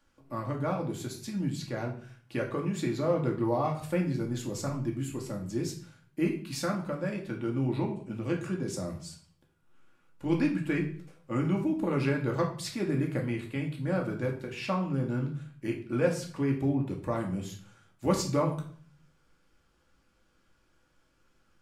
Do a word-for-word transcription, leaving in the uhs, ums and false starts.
Un regard de ce style musical qui a connu ses heures de gloire fin des années soixante, début soixante-dix et qui semble connaître de nos jours une recrudescence. Pour débuter, un nouveau projet de rock psychédélique américain qui met à vedette Sean Lennon et Les Claypool de Primus. Voici donc